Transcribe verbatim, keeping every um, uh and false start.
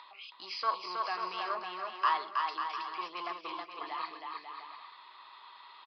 hizo un cameo al principio de la película.